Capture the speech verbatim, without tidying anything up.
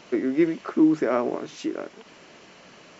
You give me clues sia, !wah! shit lah.